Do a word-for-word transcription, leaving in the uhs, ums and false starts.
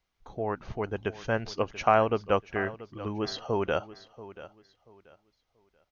Court for the defense of child abductor Louis Hoda.